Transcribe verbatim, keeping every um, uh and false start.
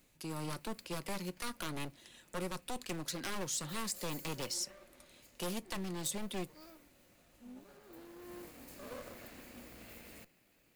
Ja tutkija Terhi Takanen olivat tutkimuksen alussa haasteen edessä. Kehittäminen syntyi